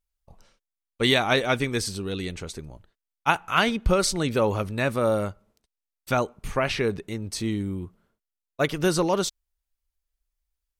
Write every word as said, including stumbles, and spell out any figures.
But yeah, I, I think this is a really interesting one. I, I personally, though, have never felt pressured into... Like, there's a lot of